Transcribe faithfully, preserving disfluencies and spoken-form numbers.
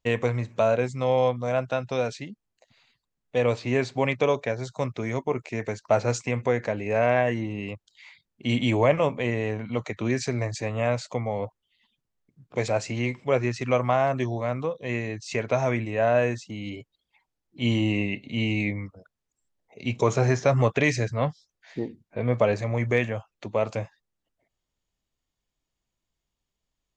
Eh, pues mis padres no, no eran tanto de así, pero sí es bonito lo que haces con tu hijo porque pues pasas tiempo de calidad y, y, y bueno, eh, lo que tú dices, le enseñas como pues así, por así decirlo, armando y jugando eh, ciertas habilidades y, y, y, y cosas estas motrices, ¿no? Sí. Entonces me parece muy bello tu parte.